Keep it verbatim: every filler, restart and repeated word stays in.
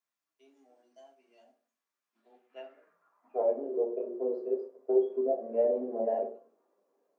In Moldavia, Bogdan joined the local forces opposed to the Hungarian monarchy.